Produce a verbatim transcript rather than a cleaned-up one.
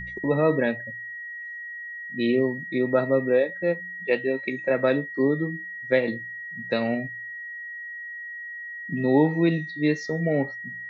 o Barba Branca. E o, e o Barba Branca já deu aquele trabalho todo velho. Então, novo ele devia ser um monstro.